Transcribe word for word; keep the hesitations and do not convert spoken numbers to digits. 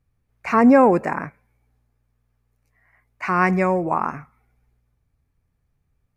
다녀오다, 다녀와.